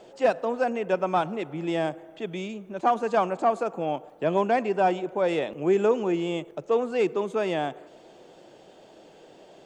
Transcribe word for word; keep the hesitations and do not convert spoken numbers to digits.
ကျပ်သုံးဆယ့်နှစ်ဒသမနှစ်ဘီလီယံဖြစ်ပြီး၂၀၁၆ ၂၀၁၇ရန်ကုန်တိုင်းဒေသကြီးအဖွဲ့ရဲ့ငွေလုံးငွေရင်းအသုံးစရိတ်သုံးစွဲရန်